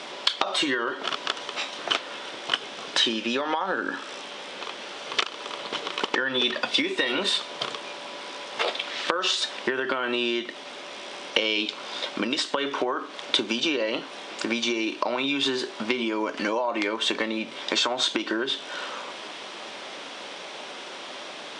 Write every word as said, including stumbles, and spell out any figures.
up to your T V or monitor. You're going to need a few things. First, you're going to need a mini display port to V G A. The V G A only uses video, no audio, so you're going to need external speakers.